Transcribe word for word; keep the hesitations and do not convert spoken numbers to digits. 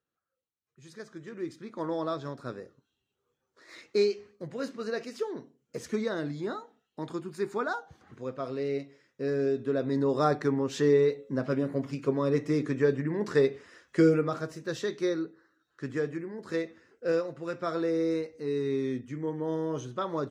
Jusqu'à ce que Dieu lui explique en long, en large et en travers. Et on pourrait se poser la question, est-ce qu'il y a un lien entre toutes ces fois-là? On pourrait parler euh, de la Ménorah que Moshe n'a pas bien compris comment elle était, que Dieu a dû lui montrer, que le Machatzit HaShekel, que Dieu a dû lui montrer. Euh, on pourrait parler euh, du moment, je sais pas moi,